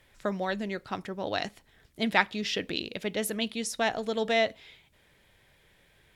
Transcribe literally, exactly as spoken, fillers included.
for more than you're comfortable with. In fact, you should be. If it doesn't make you sweat a little bit,